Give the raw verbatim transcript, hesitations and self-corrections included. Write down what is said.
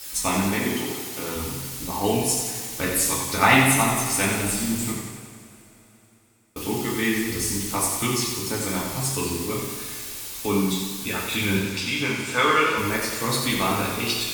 Es war ein weggedruckt. Äh, Mahomes bei dreiundzwanzig seiner siebenundfünfzig Druck gewesen. Das sind fast vierzig Prozent seiner Passversuche. Und ja, Cleveland Farrell und Max Crosby waren da echt